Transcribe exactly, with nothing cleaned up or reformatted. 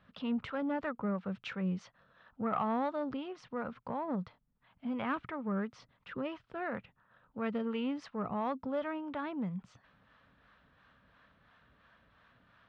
came to another grove of trees, where all the leaves were of gold, and afterwards to a third, where the leaves were all glittering diamonds.